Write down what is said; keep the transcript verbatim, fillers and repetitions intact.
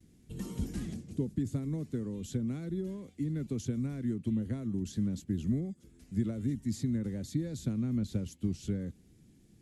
Το πιθανότερο σενάριο είναι το σενάριο του μεγάλου συνασπισμού, δηλαδή της συνεργασίας ανάμεσα στους